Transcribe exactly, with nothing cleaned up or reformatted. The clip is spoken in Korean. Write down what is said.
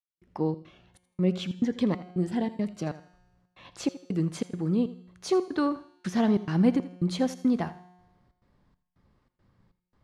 있고 정말 기분 좋게 만드는 사람이었죠. 친구의 눈치를 보니 친구도 두 사람이 마음에 드는 눈치였습니다.